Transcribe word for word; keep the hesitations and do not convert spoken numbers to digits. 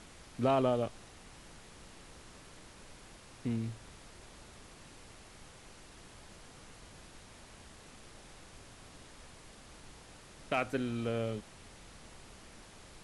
لا لا لا. مم. بتاعت ال